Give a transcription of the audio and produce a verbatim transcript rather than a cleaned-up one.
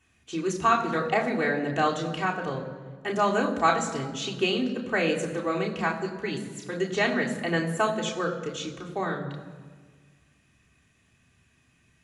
She was popular everywhere in the Belgian capital, and although Protestant, she gained the praise of the Roman Catholic priests for the generous and unselfish work that she performed.